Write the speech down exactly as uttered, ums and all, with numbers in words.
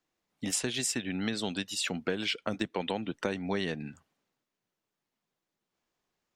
Il s'agissait d'une maison d'édition belge indépendante de taille moyenne.